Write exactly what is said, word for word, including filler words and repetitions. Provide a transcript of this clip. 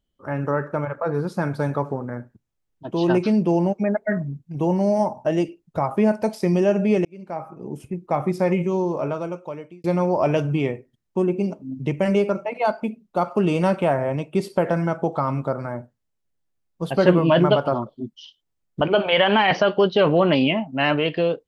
Android का मेरे पास, जैसे सैमसंग का फोन है। तो अच्छा। लेकिन दोनों में ना, दोनों अलग, काफी हद तक सिमिलर भी है, लेकिन काफी उसकी काफी सारी जो अलग अलग क्वालिटीज है ना वो अलग भी है। तो लेकिन डिपेंड ये करता है कि आपकी आपको लेना क्या है, यानी किस पैटर्न में आपको काम करना है, उस पर अच्छा मैं मतलब बता हाँ, सकता मतलब मेरा ना ऐसा कुछ वो नहीं है। मैं अब एक